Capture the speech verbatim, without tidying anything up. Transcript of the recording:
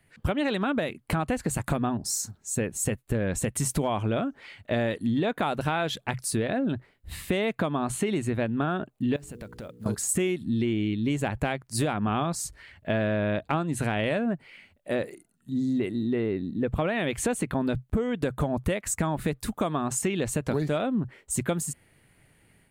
Premier élément, ben, quand est-ce que ça commence, cette, cette, euh, cette histoire-là? Euh, le cadrage actuel fait commencer les événements le sept octobre. Donc, c'est les, les attaques du Hamas euh, en Israël. Euh, Le, le, le problème avec ça, c'est qu'on a peu de contexte. Quand on fait tout commencer le sept octobre, oui. c'est comme si